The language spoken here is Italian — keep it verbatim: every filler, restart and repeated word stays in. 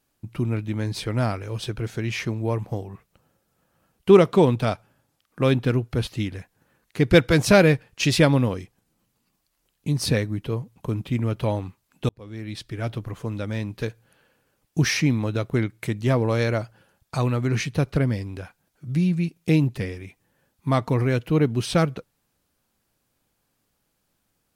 un tunnel dimensionale o, se preferisci, un wormhole. Tu racconta, lo interruppe Stile, che per pensare ci siamo noi. In seguito, continua Tom, dopo aver ispirato profondamente, uscimmo da quel che diavolo era a una velocità tremenda, vivi e interi, ma col reattore Bussard